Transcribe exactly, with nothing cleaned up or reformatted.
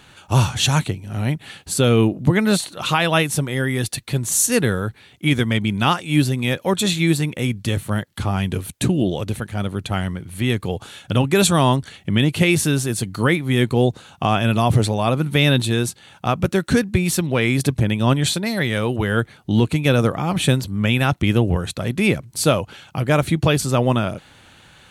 Oh, shocking. All right. So we're going to just highlight some areas to consider either maybe not using it or just using a different kind of tool, a different kind of retirement vehicle. And don't get us wrong. In many cases, it's a great vehicle uh, and it offers a lot of advantages. Uh, but there could be some ways, depending on your scenario, where looking at other options may not be the worst idea. So I've got a few places I want to